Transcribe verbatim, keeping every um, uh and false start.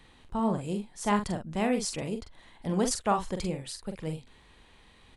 Polly sat up very straight and whisked off the tears quickly.